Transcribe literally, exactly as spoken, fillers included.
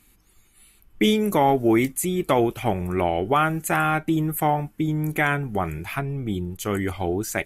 邊個會知道銅鑼灣渣甸坊邊間雲吞麵最好食